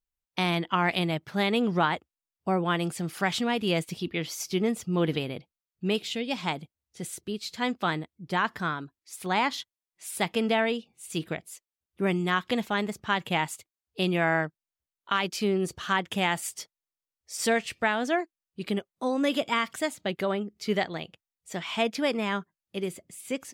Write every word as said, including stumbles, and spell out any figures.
and are in a planning rut or wanting some fresh new ideas to keep your students motivated, make sure you head to speechtimefun.com slash secondary secrets. You are not going to find this podcast in your iTunes podcast search browser. You can only get access by going to that link. So head to it now. It is six